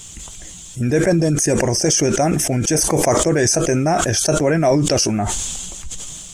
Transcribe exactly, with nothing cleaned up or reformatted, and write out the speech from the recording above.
Independentzia prozesuetan funtsezko faktorea izaten da estatuaren ahultasuna.